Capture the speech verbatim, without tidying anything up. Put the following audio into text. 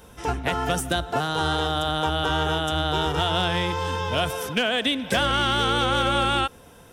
etwas dabei. Öffne den Geist.